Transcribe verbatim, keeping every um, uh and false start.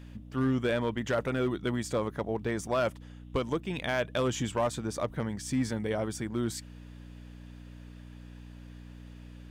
through the M L B draft. I know that we still have a couple of days left, but looking at L S U's roster this upcoming season, they obviously lose